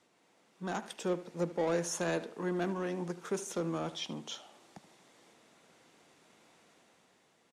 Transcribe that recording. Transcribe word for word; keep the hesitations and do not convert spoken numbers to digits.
"Maktub," the boy said, remembering the crystal merchant.